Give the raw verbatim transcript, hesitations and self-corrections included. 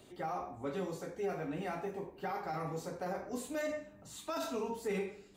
क्या वजह हो सकती है, अगर नहीं आते तो क्या कारण हो सकता है, उसमें स्पष्ट रूप से